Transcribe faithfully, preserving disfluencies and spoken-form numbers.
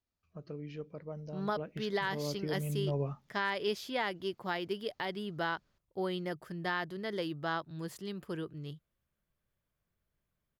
ꯃꯞꯄꯤꯂꯥꯁꯤꯡ ꯑꯁꯤ ꯈꯥ ꯑꯦꯁꯤꯌꯥꯒꯤ ꯈ꯭ꯋꯥꯏꯗꯒꯤ ꯑꯔꯤꯕ ꯑꯣꯏꯅ ꯈꯨꯟꯗꯥꯗꯨꯅ ꯂꯩꯕ ꯃꯨꯁꯂꯤꯝ ꯐꯨꯔꯨꯞꯅꯤ꯫